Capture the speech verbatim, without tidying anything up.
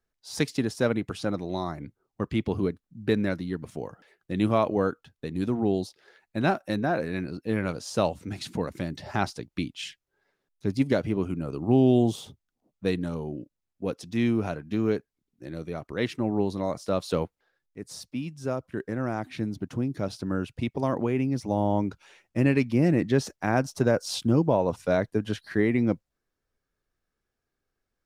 sixty to seventy percent of the line were people who had been there the year before. They knew how it worked. They knew the rules. And that, and that in, in and of itself makes for a fantastic beach, because you've got people who know the rules. They know what to do, how to do it. They know the operational rules and all that stuff. So it speeds up your interactions between customers. People aren't waiting as long. And it, again, it just adds to that snowball effect of just creating a